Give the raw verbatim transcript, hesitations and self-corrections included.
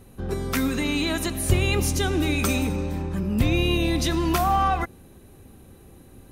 Through the years it seems to me